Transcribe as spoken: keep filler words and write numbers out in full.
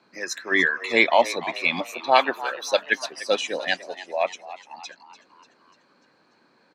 In his career, Kay also became a photographer of subjects with socio-anthropological content.